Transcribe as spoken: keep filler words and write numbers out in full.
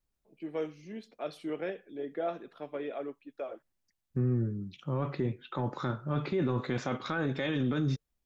Tu vas juste assurer les gardes et travailler à l'hôpital. Hmm. OK, je comprends. OK, donc euh, ça prend quand même une bonne discipline